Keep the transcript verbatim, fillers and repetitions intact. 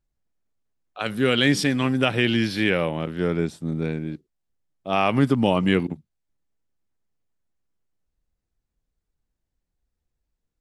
A violência em nome da religião. A violência em nome da religião. Ah, muito bom, amigo.